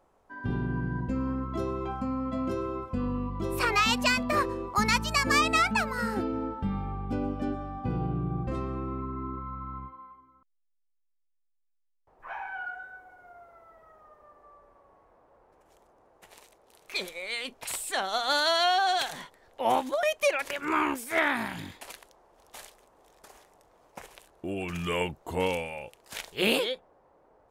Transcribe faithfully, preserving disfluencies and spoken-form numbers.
さなえちゃんと同じ名前なんだもん。くっそー、覚えてろでもんす。おなか。え？